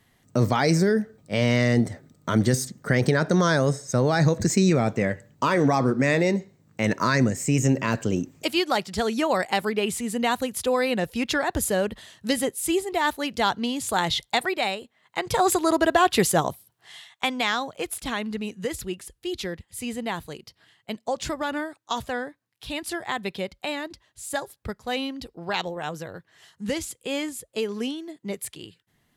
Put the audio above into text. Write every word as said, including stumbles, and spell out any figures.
a visor, and I'm just cranking out the miles, so I hope to see you out there. I'm Robert Mannon, and I'm a seasoned athlete. If you'd like to tell your everyday seasoned athlete story in a future episode, visit seasonedathlete.me slash everyday and tell us a little bit about yourself. And now it's time to meet this week's featured seasoned athlete, an ultra runner, author, cancer advocate, and self-proclaimed rabble-rouser. This is Aileen Nitsky.